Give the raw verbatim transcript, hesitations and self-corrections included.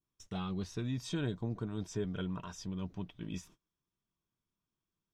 Questa, questa edizione comunque non sembra il massimo da un punto di vista